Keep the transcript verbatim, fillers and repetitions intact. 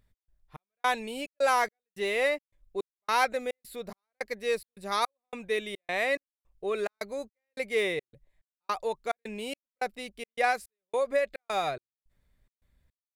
हमरा नीक लागल जे उत्पादमे सुधारक जे सुझाव हम देलियनि ओ लागू कएल गेल आ ओकर नीक प्रतिक्रिया सेहो भेटल।